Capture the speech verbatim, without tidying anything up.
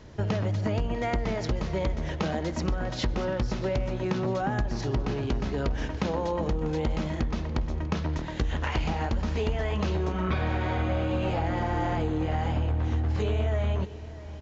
of everything that lives within, but it's much worse where you are, so will you go for it? I have a feeling you might, feeling